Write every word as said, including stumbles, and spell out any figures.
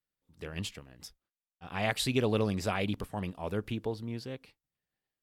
their instrument. I actually get a little anxiety performing other people's music.